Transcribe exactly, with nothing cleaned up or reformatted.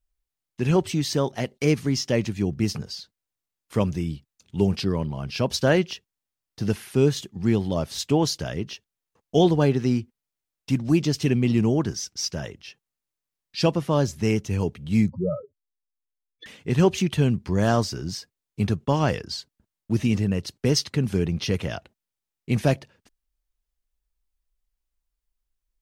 that helps you sell at every stage of your business, from the launch your online shop stage to the first real-life store stage, all the way to the did we just hit a million orders stage. Shopify's there to help you grow. It helps you turn browsers into buyers with the internet's best converting checkout. In fact,